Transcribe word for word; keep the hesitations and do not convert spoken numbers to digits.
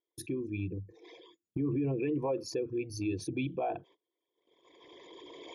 que ouviram. E ouviram a grande voz do céu que lhe dizia: subi para